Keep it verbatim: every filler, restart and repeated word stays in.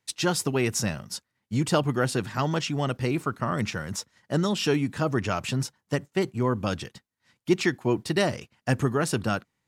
It's just the way it sounds. You tell Progressive how much you want to pay for car insurance, and they'll show you coverage options that fit your budget. Get your quote today at Progressive dot com.